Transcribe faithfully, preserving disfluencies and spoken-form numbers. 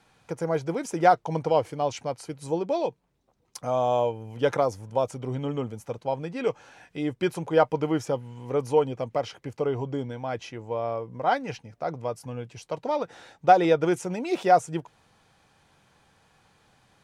Я цей матч дивився, я коментував фінал чемпіонату світу з волейболу. Uh, якраз в двадцять друга нуль нуль він стартував в неділю. І в підсумку я подивився в редзоні там перших півтори години матчів uh, ранішніх, так, двадцять нуль нуль ті ж стартували. Далі я дивитися не міг, я сидів